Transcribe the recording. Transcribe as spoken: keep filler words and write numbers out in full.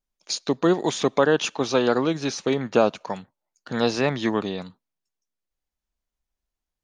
Вступив у суперечку за ярлик зі своїм дядьком, князем Юрієм.